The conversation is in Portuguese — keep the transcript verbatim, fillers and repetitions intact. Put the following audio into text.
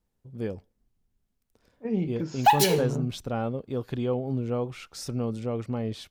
dele. Ei, e, enquanto fez mestrado, ele criou um dos jogos que se tornou um dos jogos mais